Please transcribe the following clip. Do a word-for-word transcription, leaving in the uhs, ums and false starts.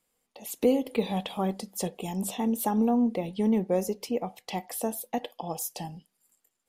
Das Bild gehört heute zur Gernsheim-Sammlung der University of Texas at Austin.